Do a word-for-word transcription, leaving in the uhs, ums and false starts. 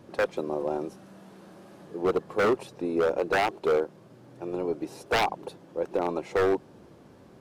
touching the lens, it would approach the uh, adapter, and then it would be stopped right there on the shoulder